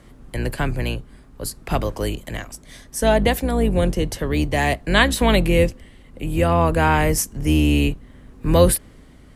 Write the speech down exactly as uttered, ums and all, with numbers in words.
and the company was publicly announced. So I definitely wanted to read that, and I just want to give y'all guys the most